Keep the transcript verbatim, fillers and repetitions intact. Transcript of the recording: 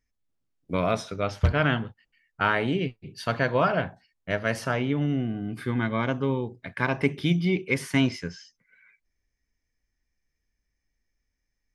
Gosto, gosto pra caramba. Aí, só que agora é, vai sair um, um filme agora do é Karate Kid Essências.